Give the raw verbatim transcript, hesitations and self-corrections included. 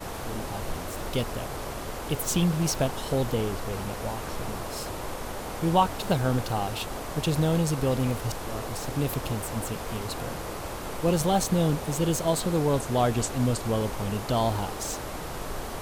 to get there. It seemed we spent whole days waiting at walk signals. We walked to the Hermitage, which is known as a building of historical significance in Saint Petersburg. What is less known is that it is also the world's largest and most well-appointed dollhouse.